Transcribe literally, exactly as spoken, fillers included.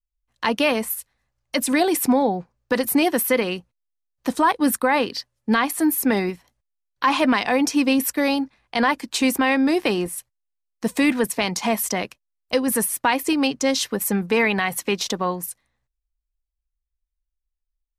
I guess. It's really small, but it's near the city. The flight was great, nice and smooth. I had my own T V screen and I could choose my own movies. The food was fantastic. It was a spicy meat dish with some very nice vegetables.